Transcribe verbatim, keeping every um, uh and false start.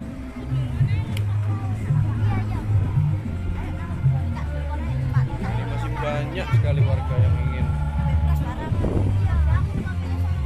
Masih banyak sekali warga yang ingin